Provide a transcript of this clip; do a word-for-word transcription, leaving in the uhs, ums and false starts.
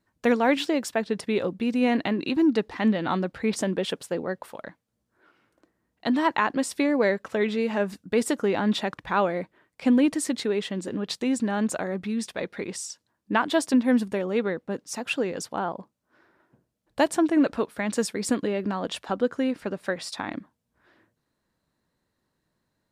They're largely expected to be obedient and even dependent on the priests and bishops they work for. And that atmosphere where clergy have basically unchecked power can lead to situations in which these nuns are abused by priests, not just in terms of their labor, but sexually as well. That's something that Pope Francis recently acknowledged publicly for the first time.